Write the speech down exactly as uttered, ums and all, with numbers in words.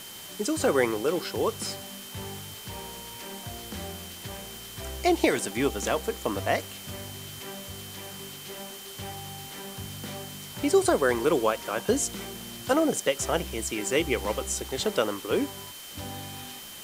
He's also wearing little shorts. And here is a view of his outfit from the back. He's also wearing little white diapers, and on his backside he has the Xavier Roberts signature done in blue.